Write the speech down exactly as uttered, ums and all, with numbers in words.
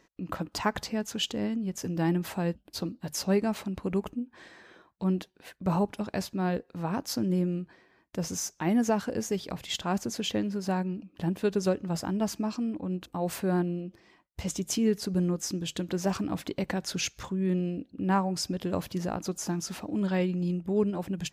einen Kontakt herzustellen, jetzt in deinem Fall zum Erzeuger von Produkten und überhaupt auch erstmal wahrzunehmen, dass es eine Sache ist, sich auf die Straße zu stellen und zu sagen, Landwirte sollten was anders machen und aufhören, Pestizide zu benutzen, bestimmte Sachen auf die Äcker zu sprühen, Nahrungsmittel auf diese Art sozusagen zu verunreinigen, Boden auf eine bestimmte